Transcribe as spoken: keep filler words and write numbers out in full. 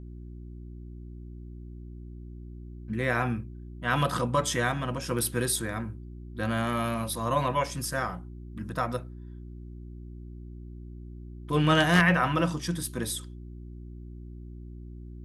ليه يا عم؟ يا عم ما تخبطش يا عم، انا بشرب اسبريسو يا عم. ده انا سهران اربعة وعشرين ساعة بالبتاع ده. طول ما انا قاعد عمال اخد شوت اسبريسو.